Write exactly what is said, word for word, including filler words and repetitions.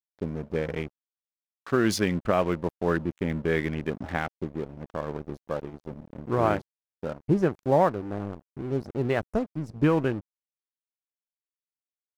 in the day, cruising probably before he became big and he didn't have to get in the car with his buddies. And, and right. So. He's in Florida now. He lives, and I think he's building